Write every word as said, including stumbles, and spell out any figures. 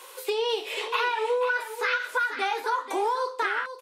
Sim, é uma safadeza oculta.